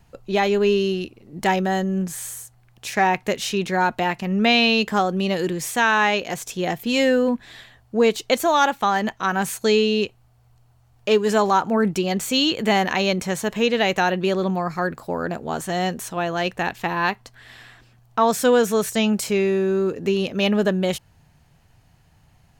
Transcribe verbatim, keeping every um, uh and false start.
Yayoi Diamond's track that she dropped back in May called Mina Urusai, S T F U, which it's a lot of fun. Honestly, it was a lot more dancey than I anticipated. I thought it'd be a little more hardcore, and it wasn't, so I like that fact. Also was listening to the Man with a Mission